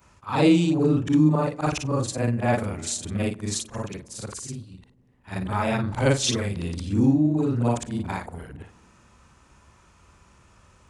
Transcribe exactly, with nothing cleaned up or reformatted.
I will do my utmost endeavors to make this project succeed, and I am persuaded you will not be backward.